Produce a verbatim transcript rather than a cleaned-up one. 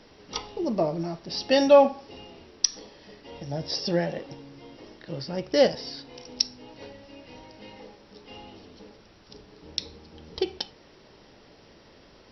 pull the bobbin off the spindle, and let's thread it. It goes like this.